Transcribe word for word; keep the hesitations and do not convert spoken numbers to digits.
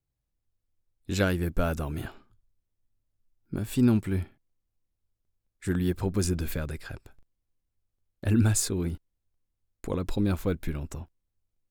J'arrivais pas à dormir. Ma fille non plus. Je lui ai proposé de faire des crêpes. Elle m'a souri, pour la première fois depuis longtemps.